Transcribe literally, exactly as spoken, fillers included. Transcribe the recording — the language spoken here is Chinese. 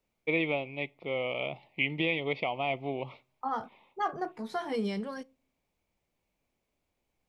格里本那个云边有个小卖部。啊，那那不算很严重的。